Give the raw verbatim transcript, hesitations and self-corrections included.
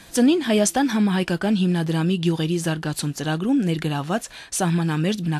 Ծնին Հայաստան համահայկական հիմնադրամի գյուղերի զարգացում ծրագրում ներգրավված սահմանամերձ